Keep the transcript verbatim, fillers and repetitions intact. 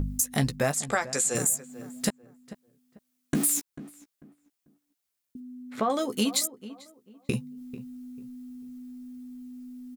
and best practices. Follow each